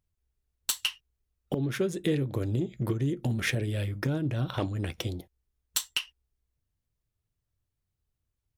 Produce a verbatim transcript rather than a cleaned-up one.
Omushozi Elgon guri omu sharo ya Uganda hamwe na Kenya.